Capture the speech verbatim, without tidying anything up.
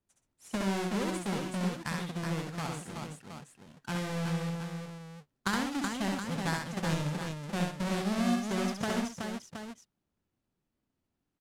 So real estate is actually costly. Um, I just checked it back today.